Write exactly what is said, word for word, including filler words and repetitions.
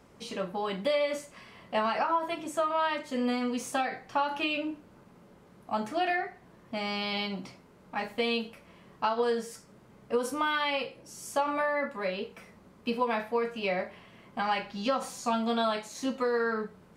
you should avoid this. And I'm like, oh, thank you so much. And then we start talking on Twitter, and I think I was, it was my summer break before my fourth year. And I'm like, yes, I'm gonna like super